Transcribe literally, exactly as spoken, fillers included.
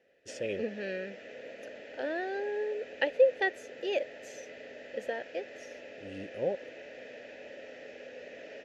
Same. Mm-hmm. Um, I think that's it. Is that it? Ye- oh.